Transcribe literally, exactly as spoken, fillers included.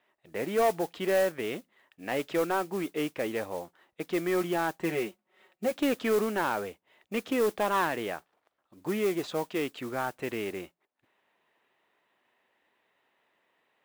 Nderi yombũkire thĩ na ĩkĩona ngui ĩikaire ho, ĩkĩmĩũria atĩrĩ, nĩkĩ kĩũru nawe, nĩkĩ ũtararĩa? Ngui ĩgĩcokia ĩkiuga atĩrĩrĩ,